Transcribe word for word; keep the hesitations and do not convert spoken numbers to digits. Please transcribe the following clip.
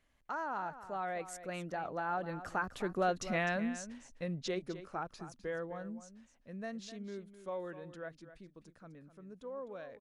Ah, Clara exclaimed out loud and clapped her gloved hands, and Jacob clapped his bare ones, and then she moved forward and directed people to come in from the doorway.